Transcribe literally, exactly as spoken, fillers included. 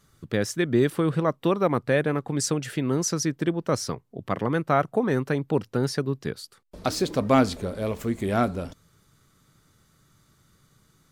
do P S D B foi o relator da matéria na Comissão de Finanças e Tributação. O parlamentar comenta a importância do texto. A cesta básica ela foi criada